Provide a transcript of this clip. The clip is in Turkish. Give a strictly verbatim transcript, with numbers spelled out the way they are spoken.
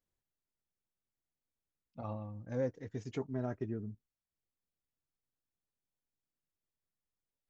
Aa, evet, Efes'i çok merak ediyordum.